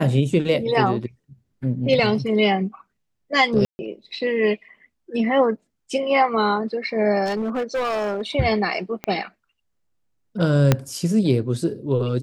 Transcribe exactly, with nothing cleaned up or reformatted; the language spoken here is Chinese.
转型训练，对对对，嗯，力量训练。那你是你很有经验吗？就是你会做训练哪一部分呀？呃，其实也不是，我